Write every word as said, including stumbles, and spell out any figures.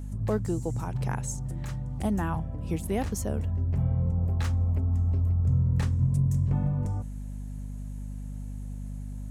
or Google Podcasts. And now, here's the episode.